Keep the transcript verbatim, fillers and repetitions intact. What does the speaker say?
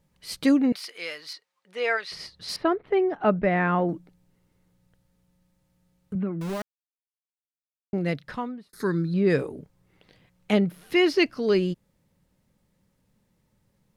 students is there's something about the writing that comes from you and physically